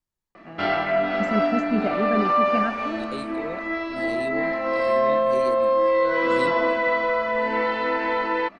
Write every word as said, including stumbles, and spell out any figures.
آه، حسن حسني تقريبا الكوكي، عارفه؟ ايوه ايوه ايوه، هي دي رهيبه.